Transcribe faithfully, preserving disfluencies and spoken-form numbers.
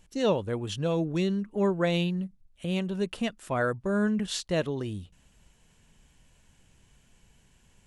Still there was no wind or rain, and the campfire burned steadily.